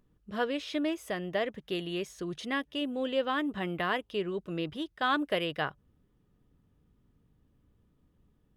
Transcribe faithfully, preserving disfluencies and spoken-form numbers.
भविष्य में संदर्भ के लिए सूचना के मूल्यवान भंडार के रूप में भी काम करेगा।